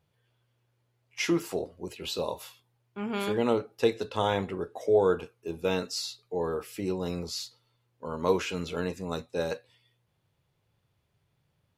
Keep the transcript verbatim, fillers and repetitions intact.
truthful with yourself. Mm-hmm. If you're going to take the time to record events or feelings or emotions or anything like that,